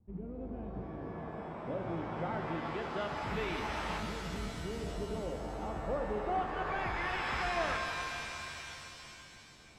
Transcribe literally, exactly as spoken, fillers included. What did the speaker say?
Corby charges, gets up speed. Corby goes to the backhand.